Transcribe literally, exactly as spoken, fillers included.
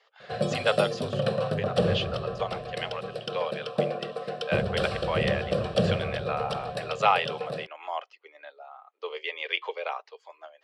Sin da Dark Souls uno, appena tu esci dalla zona, chiamiamola del tutorial, quindi eh, quella che poi è l'introduzione nella, nell'asylum dei non morti, quindi nella, dove vieni ricoverato fondamentalmente.